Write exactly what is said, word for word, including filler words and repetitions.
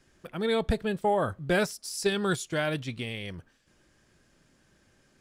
I'm gonna go Pikmin four. Best sim or strategy game.